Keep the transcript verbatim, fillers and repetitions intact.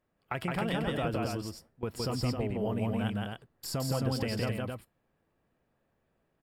I can kind of empathize with, with, with some people wanting that, that someone, someone to stand, stand up. up.